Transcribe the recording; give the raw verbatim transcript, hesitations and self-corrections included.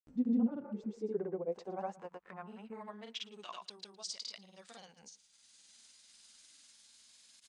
Do not proceed away to the rest of the family, nor mention to the doctor was to any of their friends.